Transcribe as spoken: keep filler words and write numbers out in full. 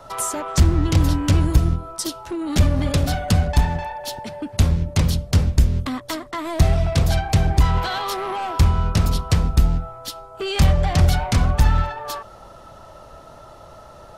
It's up to me and you to prove it. I, I, I, oh, yeah.